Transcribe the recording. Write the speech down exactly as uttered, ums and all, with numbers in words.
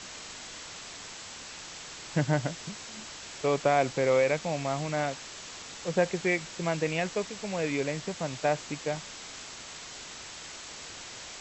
Total, pero era como más una, o sea, que se, se mantenía el toque como de violencia fantástica.